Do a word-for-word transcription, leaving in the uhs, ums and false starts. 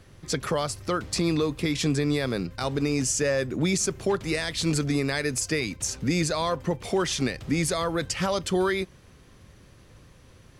It's across thirteen locations in Yemen. Albanese said, "We support the actions of the United States. These are proportionate. These are retaliatory